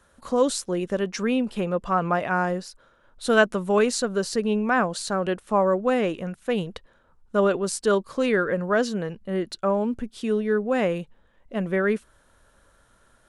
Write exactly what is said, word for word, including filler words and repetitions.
closely that a dream came upon my eyes, so that the voice of the singing mouse sounded far away and faint, though it was still clear and resonant in its own peculiar way, and very